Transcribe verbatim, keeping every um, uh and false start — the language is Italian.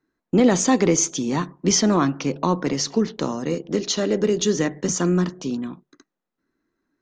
Nella sagrestia vi sono anche opere scultoree del celebre Giuseppe Sammartino.